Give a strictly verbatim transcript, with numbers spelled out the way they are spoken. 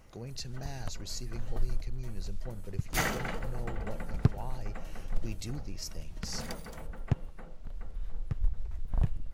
Going to Mass, receiving Holy Communion is important, but if you don't know what and why we do these things,